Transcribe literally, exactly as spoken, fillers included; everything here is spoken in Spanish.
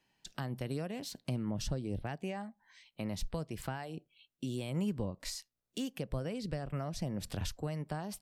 anteriores en Mosoyo Irratia, en Spotify y en iVoox, y que podéis vernos en nuestras cuentas